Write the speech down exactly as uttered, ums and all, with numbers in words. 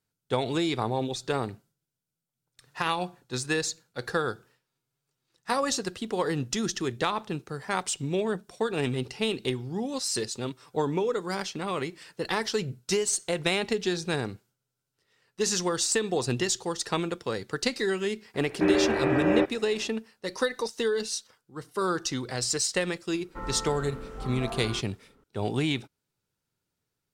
Don't leave. I'm almost done. How does this occur? How is it that people are induced to adopt and perhaps more importantly maintain a rule system or mode of rationality that actually disadvantages them? This is where symbols and discourse come into play, particularly in a condition of manipulation that critical theorists refer to as systemically distorted communication. Don't leave.